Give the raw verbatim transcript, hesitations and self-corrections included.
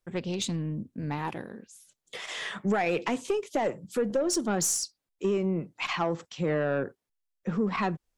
certification matters. Right. I think that for those of us in healthcare who have